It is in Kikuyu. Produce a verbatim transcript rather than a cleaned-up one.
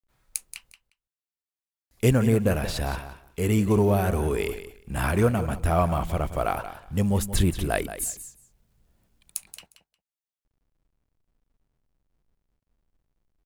Ĩno nĩ ndaraca ĩrĩ igũrũ wa rũĩ na harĩ ona matawa ma barabara nĩmo street lights.